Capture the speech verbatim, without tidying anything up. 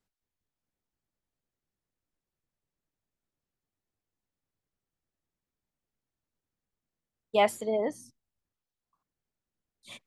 Yes, it is.